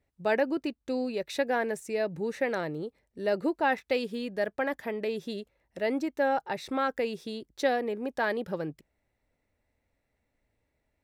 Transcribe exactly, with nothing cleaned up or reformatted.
बडगुतिट्टु यक्षगानस्य भूषणानि लघुकाष्ठैः दर्पणखण्डैः रञ्जित अश्माकैः च निर्मितानि भवन्ति।